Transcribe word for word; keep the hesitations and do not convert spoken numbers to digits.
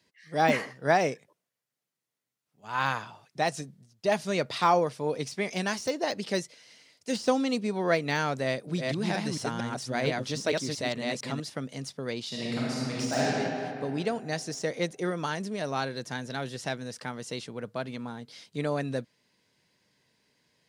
Right, right. Wow. That's a definitely a powerful experience, and I say that because there's so many people right now that we do have the signs, right? Yeah, just like you said, and it comes from inspiration, it comes from excitement, but we don't necessarily. It, it reminds me a lot of the times, and I was just having this conversation with a buddy of mine, you know, and the